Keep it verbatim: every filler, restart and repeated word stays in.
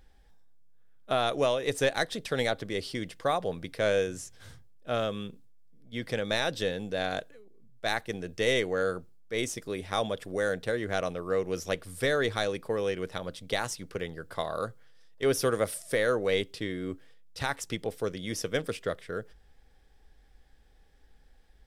Uh, well, it's a, actually turning out to be a huge problem because um, you can imagine that back in the day where basically how much wear and tear you had on the road was like very highly correlated with how much gas you put in your car. It was sort of a fair way to tax people for the use of infrastructure.